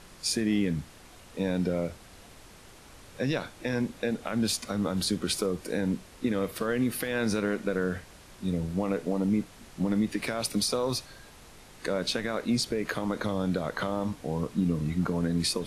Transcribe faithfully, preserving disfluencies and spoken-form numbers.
city, and and uh, and yeah, and and I'm just I'm I'm super stoked. And you know, for any fans that are that are you know want to want to meet want to meet the cast themselves, uh, check out east bay comic con dot com, or you know you can go on any social